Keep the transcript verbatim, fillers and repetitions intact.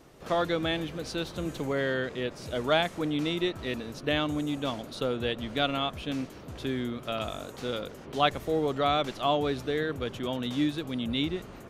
Cargo management system to where it's a rack when you need it and it's down when you don't, so that you've got an option to, uh, to like a four-wheel drive, it's always there, but you only use it when you need it.